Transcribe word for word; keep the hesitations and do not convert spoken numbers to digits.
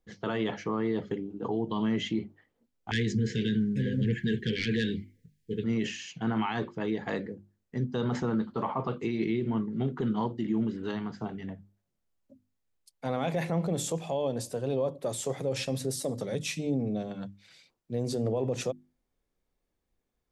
استريح شوية في الأوضة ماشي. عايز مثلا نروح نركب عجل كورنيش، أنا معاك في أي حاجة. أنت مثلا اقتراحاتك إيه إيه من- ممكن نقضي اليوم إزاي مثلا هناك؟ انا معاك. احنا ممكن الصبح اه نستغل الوقت بتاع الصبح ده والشمس لسه ما طلعتش، ن- ننزل نبلبط شويه